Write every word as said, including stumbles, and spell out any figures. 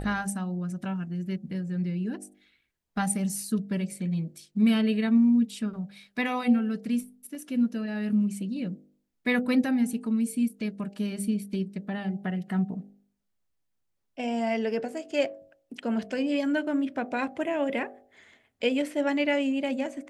casa o vas a trabajar desde, desde donde vivas, va a ser súper excelente. Me alegra mucho. Pero bueno, lo triste es que no te voy a ver muy seguido. Pero cuéntame así cómo hiciste, por qué decidiste irte para el, para el campo. Eh, lo que pasa es que como estoy viviendo con mis papás por ahora, ellos se van a ir a vivir allá, se están